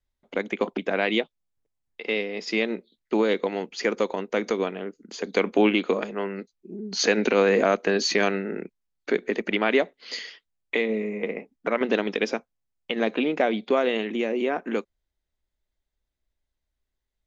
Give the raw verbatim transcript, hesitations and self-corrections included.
práctica hospitalaria. Eh, si bien tuve como cierto contacto con el sector público en un centro de atención pe- pe- primaria, eh, realmente no me interesa. En la clínica habitual, en el día a día, lo